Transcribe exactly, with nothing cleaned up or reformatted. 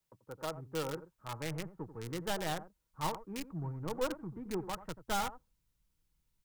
सप्तका भितर हांवें हें सोंपयलें जाल्यार हांव एक म्हयनोभर सुटी घेवपाक शकतां.